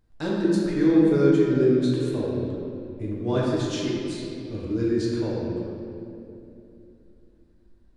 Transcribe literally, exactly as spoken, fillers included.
and its pure virgin limbs to fold in whitest sheets of lilies cold.